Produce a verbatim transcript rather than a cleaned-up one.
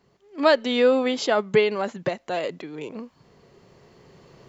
What do you wish your brain was better at doing?